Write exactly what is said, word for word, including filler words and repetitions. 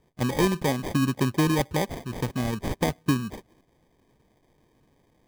Aan de ene kant zie je de Concordiaplatz, dus zeg maar het startpunt